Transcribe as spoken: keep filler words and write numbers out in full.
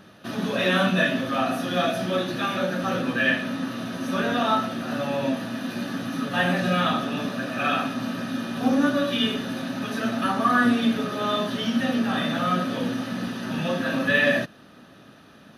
選んだりとか、それはすごい時間がかかるので、それはあの大変だなと思ったから、こんな時こちらの甘い言葉を聞いてみたいなと思ったので。